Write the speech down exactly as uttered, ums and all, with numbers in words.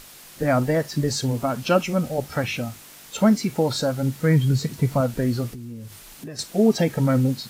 They are there to listen without judgment or pressure, twenty-four seven, three hundred sixty-five days of the year. Let's all take a moment